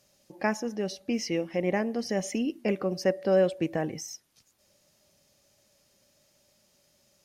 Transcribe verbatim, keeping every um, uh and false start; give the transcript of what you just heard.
casas de hospicio, generándose así el concepto de hospitales.